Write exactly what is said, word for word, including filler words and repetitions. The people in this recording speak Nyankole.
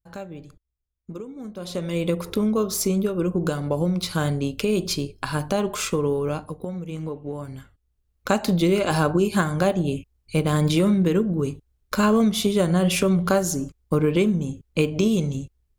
kabiri buri muntu ashemereire kutunga obusingye oburikugambwaho omu kihandiiko eki ahatari kushoroora okw'omuringo gwona. Katugire aha bw'ihanga rye, erangi y'omubiri gwe, kaaba omushaija narishi omukazi, orurimi, ediini,